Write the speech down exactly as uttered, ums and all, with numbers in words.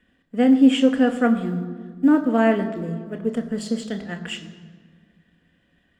Then he shook her from him, not violently, but with a persistent action.